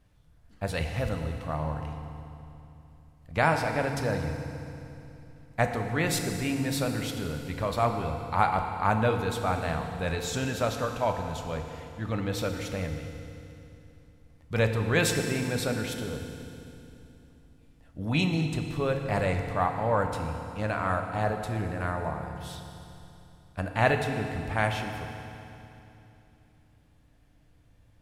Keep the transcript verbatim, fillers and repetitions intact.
as a heavenly priority. Guys, I got to tell you, at the risk of being misunderstood, because I will, I, I, I know this by now, that as soon as I start talking this way, you're going to misunderstand me. But at the risk of being misunderstood, we need to put at a priority in our attitude and in our lives an attitude of compassion for